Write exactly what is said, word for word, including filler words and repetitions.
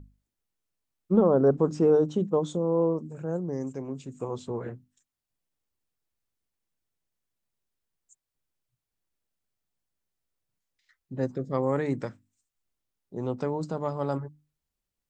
No, el de por sí es chistoso, realmente muy chistoso, eh. De tu favorita. ¿Y no te gusta Bajo la Mesa?